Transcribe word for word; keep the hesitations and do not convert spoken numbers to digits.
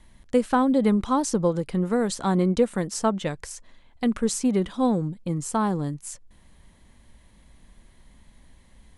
They found it impossible to converse on indifferent subjects and proceeded home in silence.